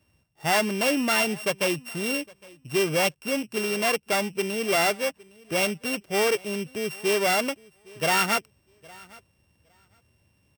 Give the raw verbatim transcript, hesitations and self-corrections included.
हम नहीं मान सकै छी जे वैक्यूम क्लीनर कंपनी लग ट्वेंटी फोर इंटू सेवन ग्राहक